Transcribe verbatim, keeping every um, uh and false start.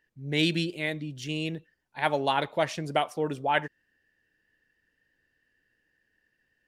maybe Andy Jean. I have a lot of questions about Florida's wide receiver.